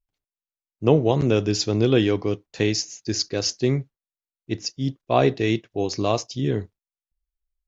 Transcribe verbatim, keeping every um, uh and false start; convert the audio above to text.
No wonder this vanilla yogurt tastes disgusting. Its eat-by date was last year.